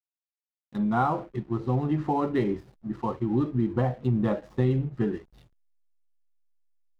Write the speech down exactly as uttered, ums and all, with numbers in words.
And now it was only four days before he would be back in that same village.